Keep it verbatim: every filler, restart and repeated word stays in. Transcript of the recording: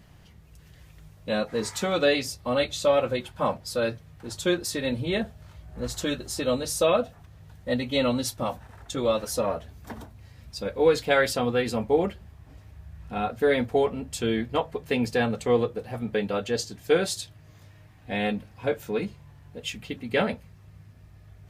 Now there's two of these on each side of each pump. So there's two that sit in here, and there's two that sit on this side, and again on this pump, two either side. So always carry some of these on board. Uh, very important to not put things down the toilet that haven't been digested first, and hopefully that should keep you going.